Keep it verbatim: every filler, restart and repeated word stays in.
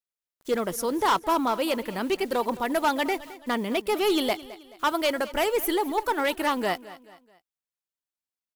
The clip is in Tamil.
என்னோட சொந்த அப்பா அம்மாவை எனக்கு நம்பிக்கை துரோகம் பண்ணுவாங்கன்னு நான் நினைக்கவே இல்ல. அவங்க என்னோட பிரைவசில மூக்க நுழைக்கிறாங்க.